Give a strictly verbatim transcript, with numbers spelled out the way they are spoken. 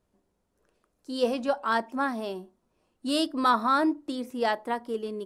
कि यह जो आत्मा है ये एक महान तीर्थ यात्रा के लिए